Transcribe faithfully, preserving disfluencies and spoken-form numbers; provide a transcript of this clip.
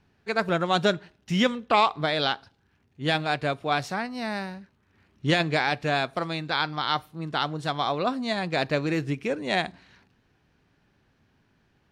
kita bulan Ramadan diem tok Mbak Ela, ya nggak ada puasanya, ya nggak ada permintaan maaf, minta ampun sama Allahnya, nggak ada wirid zikirnya.